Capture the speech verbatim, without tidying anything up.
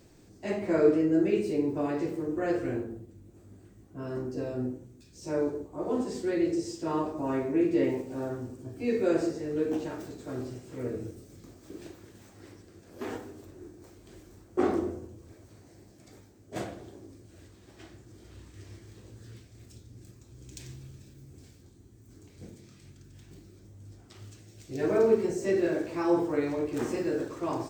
echoed in the meeting by different brethren. And um, so I want us really to start by reading um, a few verses in Luke chapter twenty-three. You know, when we consider Calvary and we consider the cross,